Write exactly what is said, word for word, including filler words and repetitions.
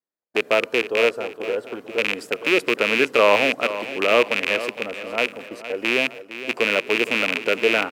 de parte de todas las autoridades políticas administrativas, pero también del trabajo articulado con Ejército Nacional, con Fiscalía y con el apoyo fundamental de la